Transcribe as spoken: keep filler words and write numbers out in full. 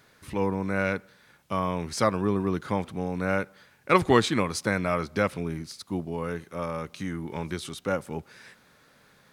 Flowed on that. Um, he sounded really, really comfortable on that. And, of course, you know, the standout is definitely Schoolboy uh, Q on Disrespectful.